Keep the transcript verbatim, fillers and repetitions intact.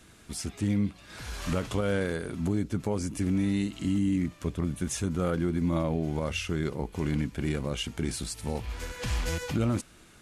sa tim. Dakle, budite pozitivni i potrudite se da ljudima u vašoj okolini prija vaše prisustvo. Da nam